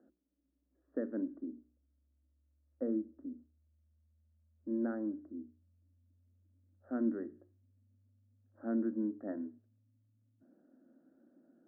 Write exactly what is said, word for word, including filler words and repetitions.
seventy, eighty, ninety, hundred, hundred and ten.